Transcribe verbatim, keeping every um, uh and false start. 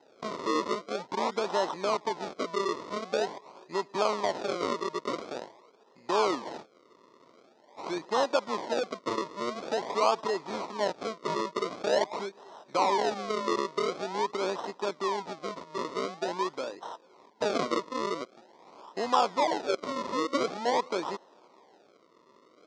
cumpridas as metas estabelecidas no Plano Nacional de Educação. dois. cinquenta por cento pelo fundo sexual previsto no artigo trinta e sete da Lei número doze mil trezentos e cinquenta e um de vinte de dezembro de dois mil e dez. Uma vez atingidas as metas